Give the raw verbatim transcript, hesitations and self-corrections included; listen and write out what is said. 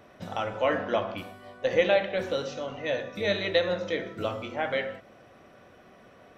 are called blocky. The halite crystals shown here clearly demonstrate blocky habit.